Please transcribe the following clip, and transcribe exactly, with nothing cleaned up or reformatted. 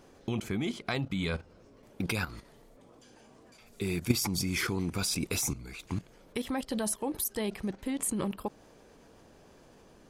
Und für mich ein Bier. Gern. Äh, wissen Sie schon, was Sie essen möchten? Ich möchte das Rumpsteak mit Pilzen und Krupp.